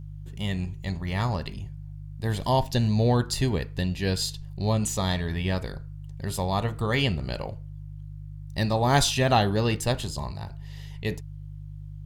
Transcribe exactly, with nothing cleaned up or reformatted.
in in reality. There's often more to it than just one side or the other. There's a lot of gray in the middle. And The Last Jedi really touches on that. It